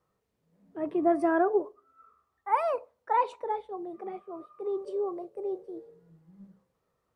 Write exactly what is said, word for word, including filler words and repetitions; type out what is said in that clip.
मैं किधर जा रहा हूँ? क्रैश क्रैश हो गई क्रैश हो गई क्रेजी हो गई क्रेजी